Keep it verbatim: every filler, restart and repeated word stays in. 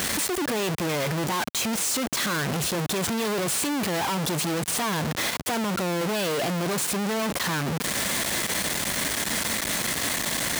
This is a graybeard without tooths or tongue. If you'll give me a little finger, I'll give you a thumb. Thumb will go away, and little finger will come.